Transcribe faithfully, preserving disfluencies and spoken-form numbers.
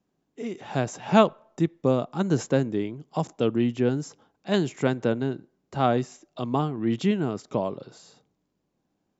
It has helped deeper understanding of the regions and strengthened ties among regional scholars